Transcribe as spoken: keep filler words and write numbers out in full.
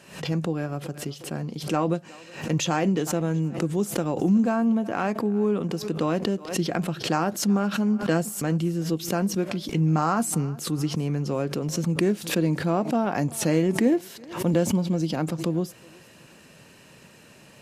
temporärer Verzicht sein. Ich glaube, entscheidend ist aber ein bewussterer Umgang mit Alkohol und das bedeutet, sich einfach klar zu machen, dass man diese Substanz wirklich in Maßen zu sich nehmen sollte. Und es ist ein Gift für den Körper, ein Zellgift und das muss man sich einfach bewusst